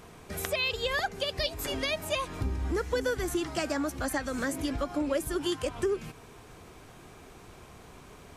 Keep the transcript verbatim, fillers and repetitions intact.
¿En serio? ¡Qué coincidencia! No puedo decir que hayamos pasado más tiempo con Uesugi que tú.